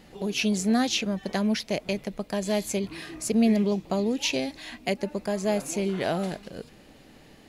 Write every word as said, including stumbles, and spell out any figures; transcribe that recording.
Очень значимо, потому что это показатель семейного благополучия, это показатель